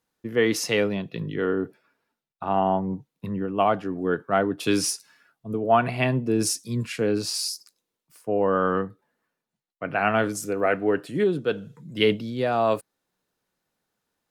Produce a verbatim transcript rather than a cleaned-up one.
be very salient in your um, in your larger work, right? Which is, on the one hand, this interest for, but I don't know if it's the right word to use, but the idea of